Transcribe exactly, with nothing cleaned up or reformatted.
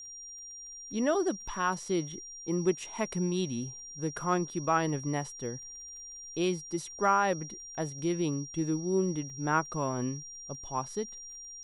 You know the passage in which Hecamede, the concubine of Nestor, is described as giving to the wounded Machaon a posset?